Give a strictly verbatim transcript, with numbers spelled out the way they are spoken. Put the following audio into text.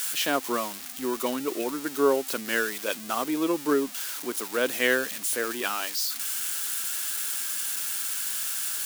chaperone, you are going to order the girl to marry that knobby little brute with the red hair and ferrety eyes.